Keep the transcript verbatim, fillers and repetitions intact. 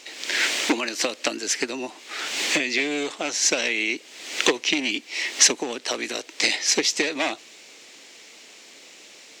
生まれ育ったんですけども、じゅうはっさいを機にそこを旅立って、そしてまあ